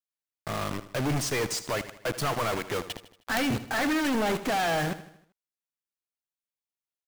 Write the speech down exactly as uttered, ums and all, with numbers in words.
Um, I wouldn't say it's like, it's not what I would go to. I, I really like uh,